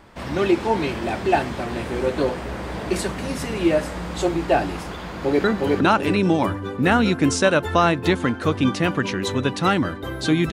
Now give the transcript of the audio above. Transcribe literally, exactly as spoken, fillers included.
no le come la planta una vez que brotó, esos quince días son vitales. Porque, porque Not anymore. Now you can set up five different cooking temperatures with a timer, so you